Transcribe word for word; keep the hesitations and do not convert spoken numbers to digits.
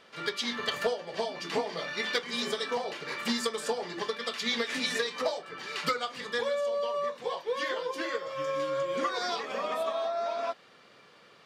Inte typen av former har du kommer, inte prise les comptes, vise le son, mais pendant que ta team est crise et coupe, de la pire des leçons dans le hip-hop, yeah, yeah, yeah.